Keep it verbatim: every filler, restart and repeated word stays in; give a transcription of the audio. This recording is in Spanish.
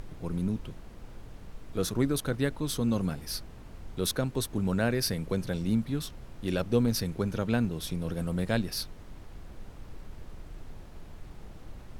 por minuto. Los ruidos cardíacos son normales. Los campos pulmonares se encuentran limpios y el abdomen se encuentra blando, sin organomegalias.